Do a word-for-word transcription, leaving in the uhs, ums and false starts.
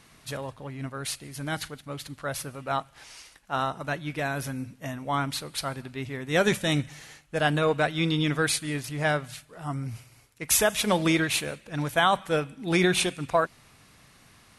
evangelical universities, and that's what's most impressive about uh, about you guys and, and why I'm so excited to be here. The other thing that I know about Union University is you have um, exceptional leadership, and without the leadership and part